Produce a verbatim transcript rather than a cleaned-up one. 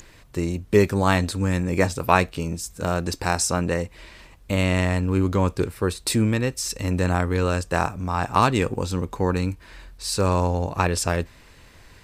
the big Lions win against the Vikings uh, this past Sunday. And we were going through the first two minutes, and then I realized that my audio wasn't recording, so I decided